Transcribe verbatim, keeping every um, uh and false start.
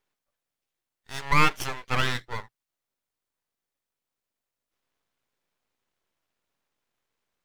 Imagine Dragon.